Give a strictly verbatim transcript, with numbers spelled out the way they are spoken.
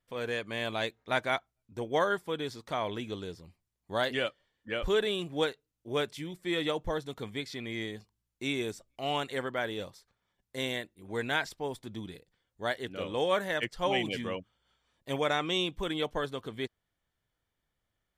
for that, man. Like, like I, the word for this is called legalism, right? Yep. Yep. Putting what what you feel your personal conviction is is on everybody else, and we're not supposed to do that, right? If no. the Lord have Explain told it, you, bro. And what I mean, putting your personal conviction.